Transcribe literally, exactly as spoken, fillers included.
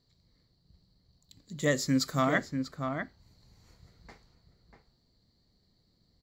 The Jetsons car. Jetsons car.